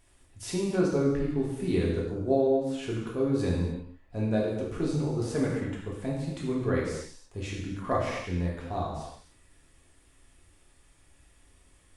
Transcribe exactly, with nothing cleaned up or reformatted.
It seemed as though people feared that the walls should close in, and that if the prison or the cemetery took a fancy to embrace, they should be crushed in their clasp.